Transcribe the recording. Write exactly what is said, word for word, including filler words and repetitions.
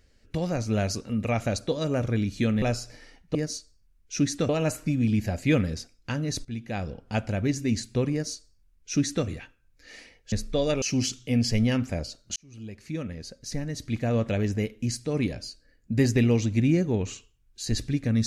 todas las razas, todas las religiones, las, todas, su historia, todas las civilizaciones han explicado a través de historias su historia. Todas sus enseñanzas, sus lecciones se han explicado a través de historias. Desde los griegos se explican historias.